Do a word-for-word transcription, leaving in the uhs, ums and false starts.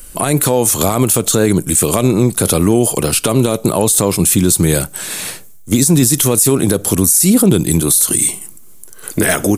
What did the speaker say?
Einkauf, Rahmenverträge mit Lieferanten, Katalog- oder Stammdatenaustausch und vieles mehr. Wie ist denn die Situation in der produzierenden Industrie? Naja gut,